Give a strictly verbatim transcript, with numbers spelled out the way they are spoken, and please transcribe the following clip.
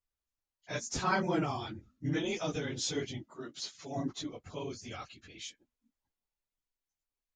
As time went on, many other insurgent groups formed to oppose the occupation.